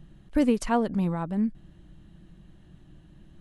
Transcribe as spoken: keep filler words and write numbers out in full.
Prithee tell it me, Robin.